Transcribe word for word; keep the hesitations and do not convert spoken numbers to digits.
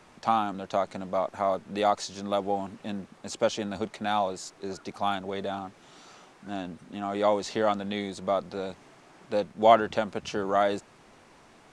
time, they're talking about how the oxygen level, in, especially in the Hood Canal, is, is declined way down. And, you know, you always hear on the news about the, the water temperature rise